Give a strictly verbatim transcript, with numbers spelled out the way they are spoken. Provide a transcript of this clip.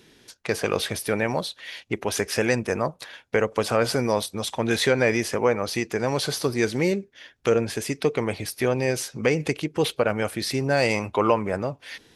que se los gestionemos y pues excelente, ¿no? Pero pues a veces nos, nos condiciona y dice, bueno, sí, tenemos estos diez mil, pero necesito que me gestiones veinte equipos para mi oficina en Colombia, ¿no?